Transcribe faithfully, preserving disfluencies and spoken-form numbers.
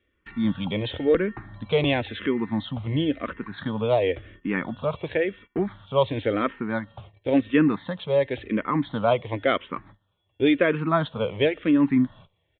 die een vriendin is geworden. De Keniaanse schilder van souvenirachtige schilderijen die hij opdrachten geeft. Of, zoals in zijn laatste werk, transgender sekswerkers in de armste wijken van Kaapstad. Wil je tijdens het luisteren werk van Jan zien?